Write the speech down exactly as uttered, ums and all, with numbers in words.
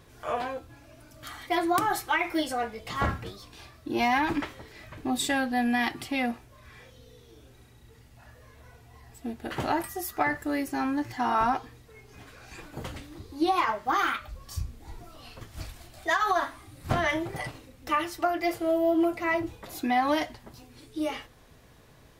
Um, there's a lot of sparklies on the toppy. Yeah, we'll show them that too. So we put lots of sparklies on the top. Yeah, what? Now, um, can I smell this one more time? Smell it? Yeah.